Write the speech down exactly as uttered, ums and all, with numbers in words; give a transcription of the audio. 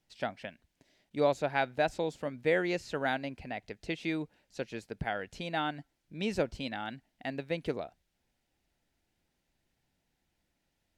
junction. You also have vessels from various surrounding connective tissue, such as the paratenon, mesotenon, and the vincula.